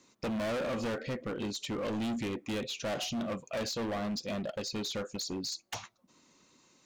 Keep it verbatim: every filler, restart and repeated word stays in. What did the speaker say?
The merit of their paper is to alleviate the extraction of isolines and isosurfaces.